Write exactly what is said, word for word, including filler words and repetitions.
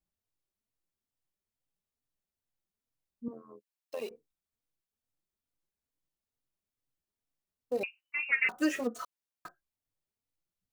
嗯，对。对，字数凑